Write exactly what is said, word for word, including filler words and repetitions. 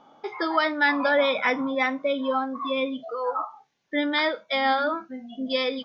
Estuvo al mando del almirante John Jellicoe, primer Earl Jellicoe.